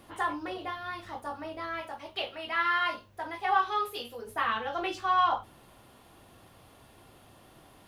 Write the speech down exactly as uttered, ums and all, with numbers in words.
จำไม่ได้ค่ะจำไม่ได้จำแพ็กเกจไม่ได้จำได้แค่ว่าห้องสี่ศูนย์สามแล้วก็ไม่ชอบ